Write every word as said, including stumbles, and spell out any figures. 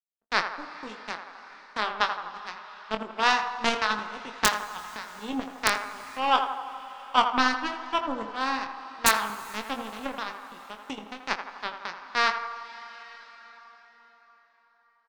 ค่ะพูดคุยกับชาวเรานะคะระบุว่านายตามได้ติดตามข่าวสารนี้เหมือนกันแล้วก็ออกมาให้ข้อมูลว่าเราแม้จะมีนโยบายฉีดวัคซีนให้กับชาวต่างชาติ